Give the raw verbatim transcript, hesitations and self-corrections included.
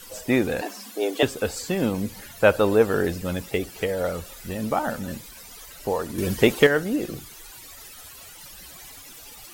Let's do this. You just assume that the liver is going to take care of the environment for you and take care of you.